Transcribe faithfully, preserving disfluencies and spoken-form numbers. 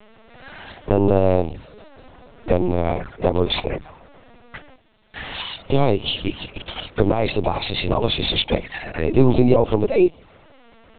dan, uh, dan, uh, dan wordt het scherp. Ja, ik, ik, ik, bij mij is de basis in alles is respect. Uh, dit hoeft niet over met één.